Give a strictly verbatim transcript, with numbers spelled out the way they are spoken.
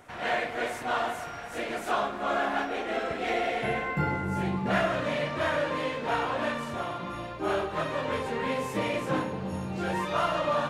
Merry Christmas, sing a song for a happy new year. Sing merrily, merrily, loud and strong. Welcome the wintry season. Just follow on